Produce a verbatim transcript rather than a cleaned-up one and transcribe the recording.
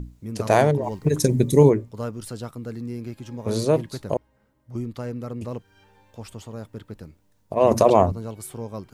تتعامل مع قناة البترول. Кудай буйрса жакында линейинге эки жумага келип кетем. Буюм тайымдарымды алып коштошор аяк берип кетем. اه طبعا. Жалгыз суроо калды.